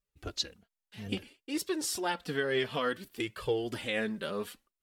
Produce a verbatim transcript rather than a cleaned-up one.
he puts in. And he, he's been slapped very hard with the cold hand of